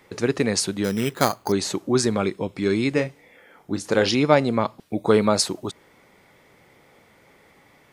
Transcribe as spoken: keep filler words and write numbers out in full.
Četvrtine sudionika koji su uzimali opioide u istraživanjima u kojima su